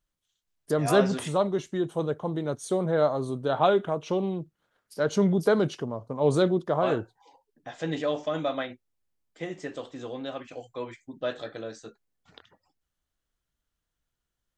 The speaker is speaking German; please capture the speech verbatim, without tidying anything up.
Die haben ja, sehr also gut zusammengespielt von der Kombination her. Also der Hulk hat schon, der hat schon gut Damage gemacht und auch sehr gut geheilt. Ja, finde ich auch, vor allem bei meinen Kills jetzt auch diese Runde, habe ich auch, glaube ich, gut Beitrag geleistet.